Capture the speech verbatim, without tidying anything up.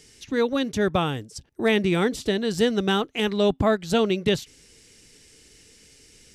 industrial wind turbines. Randy Arnsten is in the Mount Antelope Park zoning district.